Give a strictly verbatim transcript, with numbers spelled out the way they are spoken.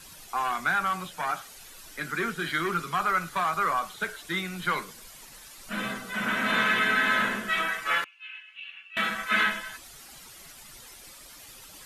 Our man on the spot introduces you to the mother and father of sixteen children.